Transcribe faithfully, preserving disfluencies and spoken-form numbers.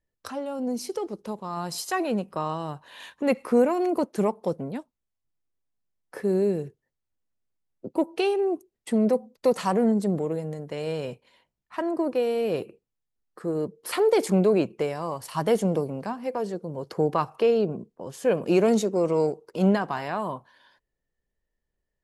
하려는 시도부터가 시작이니까. 근데 그런 거 들었거든요. 그 꼭 게임 중독도 다루는진 모르겠는데 한국에 그 삼 대 중독이 있대요. 사 대 중독인가? 해 가지고 뭐 도박, 게임, 뭐 술 뭐 이런 식으로 있나 봐요.